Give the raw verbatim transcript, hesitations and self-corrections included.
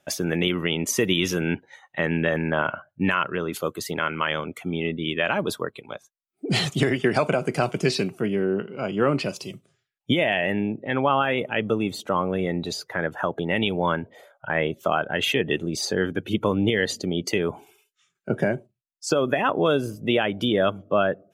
in the neighboring cities and and then uh, not really focusing on my own community that I was working with. You're you're helping out the competition for your uh, your own chess team. Yeah, and and while I, I believe strongly in just kind of helping anyone, I thought I should at least serve the people nearest to me too. Okay. So that was the idea, but